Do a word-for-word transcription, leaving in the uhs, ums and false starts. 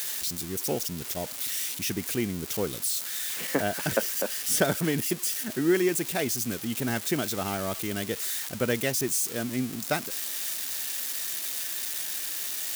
If you're fourth from the top, you should be cleaning the toilets. Uh, so, I mean, it, it really is a case, isn't it, that you can have too much of a hierarchy, and I get, but I guess it's, I mean, that...